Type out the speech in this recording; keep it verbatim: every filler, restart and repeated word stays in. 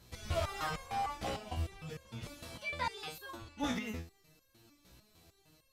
¿Qué tal eso? Muy bien.